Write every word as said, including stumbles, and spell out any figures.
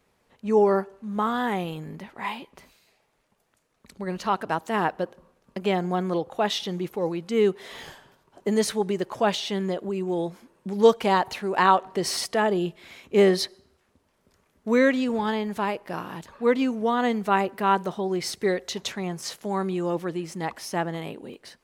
Your mind, right? We're going to talk about that, but again, one little question before we do, and this will be the question that we will look at throughout this study, is where do you want to invite God? Where do you want to invite God, the Holy Spirit, to transform you over these next seven and eight weeks?